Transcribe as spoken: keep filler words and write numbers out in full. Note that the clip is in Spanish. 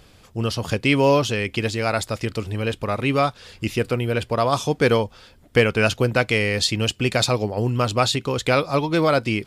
unos objetivos, eh, quieres llegar hasta ciertos niveles por arriba y ciertos niveles por abajo, pero, pero te das cuenta que si no explicas algo aún más básico, es que algo que para ti